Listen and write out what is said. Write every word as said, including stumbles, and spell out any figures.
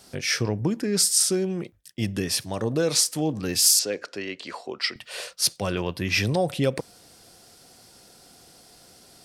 що робити з цим. І десь мародерство, десь секти, які хочуть спалювати жінок. Я